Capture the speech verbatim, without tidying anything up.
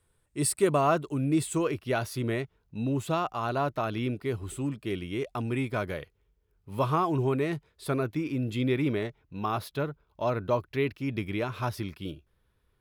اس کے بعد انیس سو اکیاسی میں موسیٰ اعلیٰ تعلیم کے حصول کے لیے امریکا گئے وہاں انہوں نے صنعتی انجینئری میں ماسٹر اور ڈاکٹریٹ کی ڈگریاں حاصل کیں.